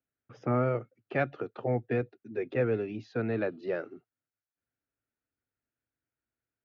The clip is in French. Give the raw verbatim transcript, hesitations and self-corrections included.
sœurs, quatre trompettes de cavalerie sonnaient la diane.